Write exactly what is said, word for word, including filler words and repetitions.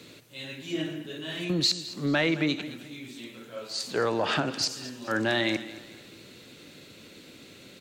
And again, the names may be confusing because there are a lot of similar names.